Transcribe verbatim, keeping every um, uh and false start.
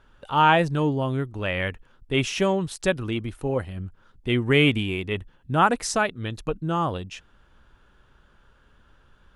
The eyes no longer glared. They shone steadily before him. They radiated, not excitement, but knowledge.